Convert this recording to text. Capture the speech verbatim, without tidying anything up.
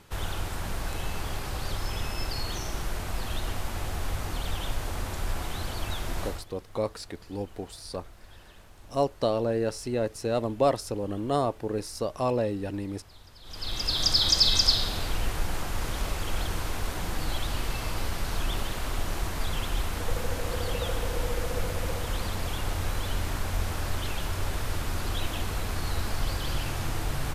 kaksituhattakaksikymmentä lopussa. Alta Aleja sijaitsee aivan Barcelonan naapurissa Aleja-nimistä.